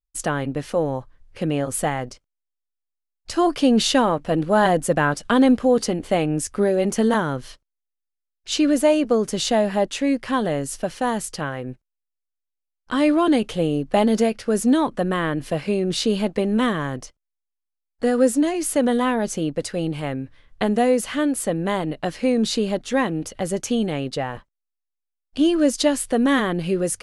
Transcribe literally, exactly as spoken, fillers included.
Stein before, Camille said. Talking shop and words about unimportant things grew into love. She was able to show her true colors for first time. Ironically, Benedict was not the man for whom she had been mad. There was no similarity between him and those handsome men of whom she had dreamt as a teenager. He was just the man who was